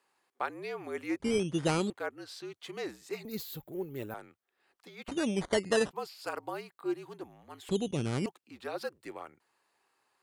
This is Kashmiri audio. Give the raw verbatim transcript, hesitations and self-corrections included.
پننہ مالیٲتی انتظام کرنہٕ سۭتۍ چھ مےٚ ذہنی سکون میلان تہٕ یہ چھ مےٚ مستقبلس منٛز سرمایہ کٲری ہنٛد منصوبہٕ بناونُک اجازت دوان۔